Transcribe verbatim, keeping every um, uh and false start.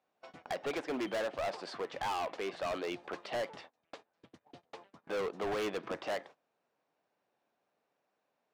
I think it's going to be better for us to switch out based on the protect, the the way the protect